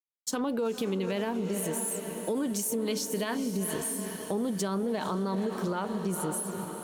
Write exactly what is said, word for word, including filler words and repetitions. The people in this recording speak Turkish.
Yaşama görkemini veren biziz. Onu cisimleştiren biziz. Onu canlı ve anlamlı kılan biziz.